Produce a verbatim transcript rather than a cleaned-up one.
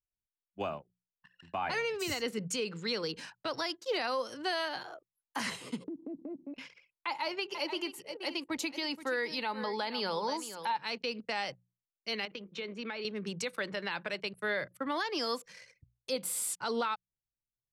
well, violence. I don't even mean that as a dig, really. But like, you know, the... I, I think I think it's I think particularly for, you know, millennials, you know, millennials. Uh, I think that, and I think Gen Z might even be different than that, but I think for, for millennials, it's a lot